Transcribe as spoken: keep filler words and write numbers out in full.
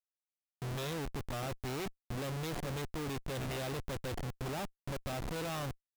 मैं उत्पाद के लंबे समय को रिटर्न वाले प्रदर्शन मुतासरा